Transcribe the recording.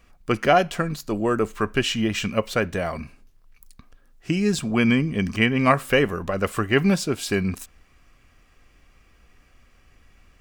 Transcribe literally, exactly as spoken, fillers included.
But God turns the word of propitiation upside down. He is winning and gaining our favor by the forgiveness of sin